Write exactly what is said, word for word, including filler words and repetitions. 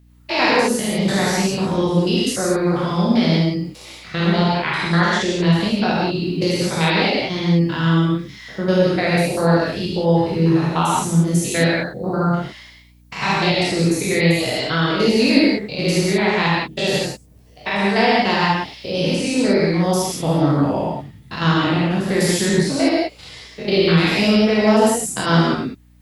Yeah, it was an interesting couple of weeks where we were home and kind of like after March doing nothing, but we did survive it. And um, we're really grateful for the people who have lost someone this year or have yet to experience it. Um, it is weird. It is weird. I had just, I read that it hits you where you're most vulnerable. Um, I don't know if there's truth to it, but in my family there was. Um,